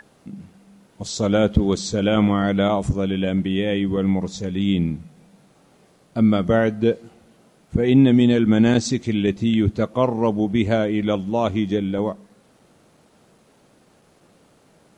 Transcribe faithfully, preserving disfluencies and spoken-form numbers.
والصلاة والسلام على أفضل الأنبياء والمرسلين. أما بعد، فإن من المناسك التي يتقرب بها إلى الله جل وعلا